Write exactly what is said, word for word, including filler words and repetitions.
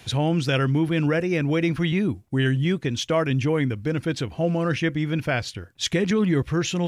Homes that are move-in ready and waiting for you, where you can start enjoying the benefits of homeownership even faster. Schedule your personal